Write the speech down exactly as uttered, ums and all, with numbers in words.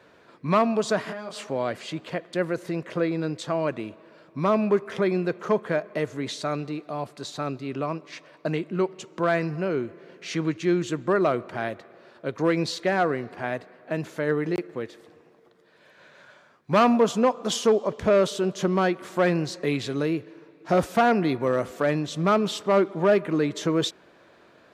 Mum was a housewife. She kept everything clean and tidy. Mum would clean the cooker every Sunday after Sunday lunch, and it looked brand new. She would use a Brillo pad, a green scouring pad, and fairy liquid. Mum was not the sort of person to make friends easily. Her family were her friends. Mum spoke regularly to us.